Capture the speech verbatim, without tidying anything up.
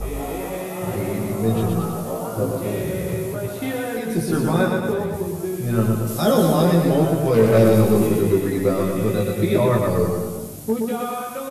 To survive it, you know, I don't mind multiplayer having a little bit of a rebound, but in a V R mode,